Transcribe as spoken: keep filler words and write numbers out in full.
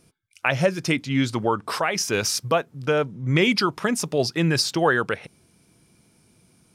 I hesitate to use the word crisis, but the major principles in this story are behaving.